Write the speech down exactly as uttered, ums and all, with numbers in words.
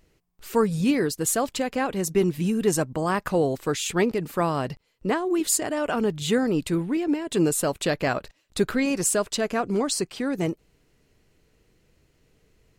For years, the self-checkout has been viewed as a black hole for shrink and fraud. Now we've set out on a journey to reimagine the self-checkout, to create a self-checkout more secure than